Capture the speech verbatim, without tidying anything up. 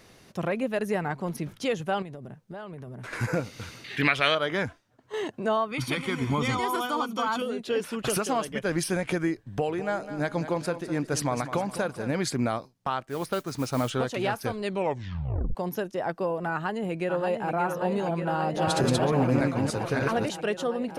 To reggae verzia na konci tiež veľmi dobre, veľmi dobre. Ty máš aj reggae? No, vieš čo? Niekedy, možno. Nie, sa z toho zblázni. Čo, čo je súčasťou reggae? Chcel som vás spýtať, vy ste niekedy boli na nejakom koncerte í em té Small? Na koncerte, nemyslím na party, lebo stretli sme sa na všelijakých akciách. Ja som nebolo v koncerte ako na Hane Hegerovej a raz omylom na Just. Ešte neboli na koncerte. Ale vieš prečo? Lebo my